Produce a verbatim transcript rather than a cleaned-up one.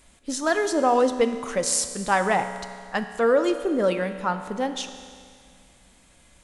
His letters had always been crisp and direct, and thoroughly familiar and confidential.